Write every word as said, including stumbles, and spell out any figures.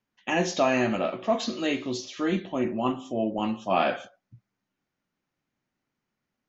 and its diameter approximately equals three point one four one five.